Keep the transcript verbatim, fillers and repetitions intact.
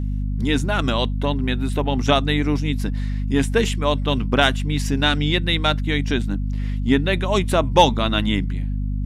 Nie znamy odtąd między sobą żadnej różnicy. Jesteśmy odtąd braćmi, synami jednej matki ojczyzny, jednego Ojca Boga na niebie.